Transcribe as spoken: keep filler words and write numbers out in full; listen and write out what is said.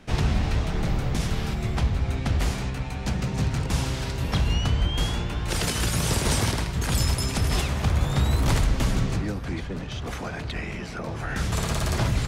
You'll be finished before the day is over.